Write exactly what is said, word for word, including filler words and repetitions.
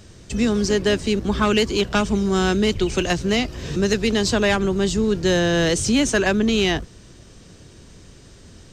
بهم زاد في محاولات إيقافهم ماتوا في الأثناء. ماذا بينا إن شاء الله يعملوا مجهود السياسة الأمنية